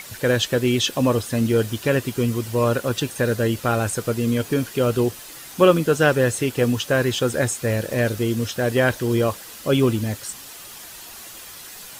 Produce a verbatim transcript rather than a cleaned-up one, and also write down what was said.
A kereskedés, a Marosszentgyörgyi Keleti Könyvudvar, a Csíkszeredai Pálász Akadémia könyvkiadó, valamint az Ábel Székely Mustár és az Eszter er dé mustár gyártója, a Jolimex.